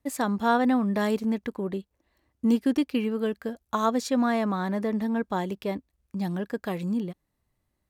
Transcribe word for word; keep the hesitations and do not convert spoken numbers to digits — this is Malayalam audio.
സംഭാവന ഉണ്ടായിരുന്നിട്ടുകൂടി, നികുതി കിഴിവുകൾക്ക് ആവശ്യമായ മാനദണ്ഡങ്ങൾ പാലിക്കാൻ ഞങ്ങൾക്ക് കഴിഞ്ഞില്ല.